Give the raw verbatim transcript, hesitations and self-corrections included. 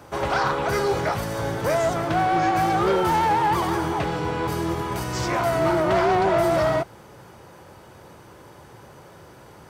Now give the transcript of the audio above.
Ah, aleluia!